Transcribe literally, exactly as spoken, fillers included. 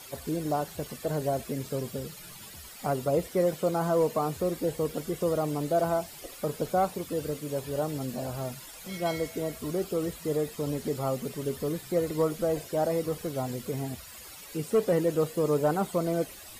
और तीन लाख सतहत्तर हज़ार तीन सौ रुपये। आज बाईस कैरेट सोना है वो पाँच सौ रुपये सौ प्रति सौ ग्राम मंदा रहा और पचास रुपये प्रति दस ग्राम मंदा रहा। जान लेते हैं टुडे चौबीस कैरेट सोने के भाव। तो टुडे चौबीस कैरेट गोल्ड प्राइस क्या रहे दोस्तों, जान लेते हैं। इससे पहले दोस्तों रोजाना सोने में